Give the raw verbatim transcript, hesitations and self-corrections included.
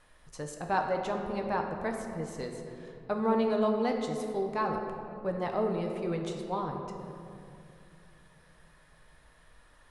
about their jumping about the precipices and running along ledges full gallop when they're only a few inches wide.